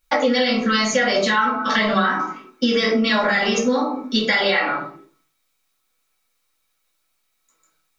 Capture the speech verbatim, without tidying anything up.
tiene la influencia de Jean Renoir y del neorrealismo italiano.